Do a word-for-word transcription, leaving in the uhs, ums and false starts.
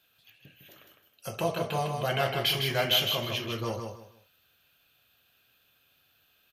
A poc a poc va anar consolidant-se com a jugador.